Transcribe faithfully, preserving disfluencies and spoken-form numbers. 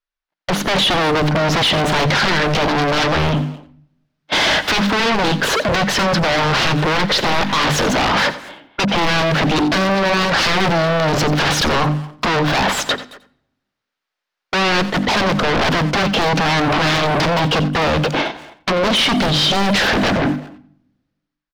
especially with musicians like her getting in their way. For four weeks, Dixon's Well have worked their asses off, preparing for the annual Halloween Music Festival, Bullfest. We're at the pinnacle of a decade-long grind to make it big, and this should be huge for them.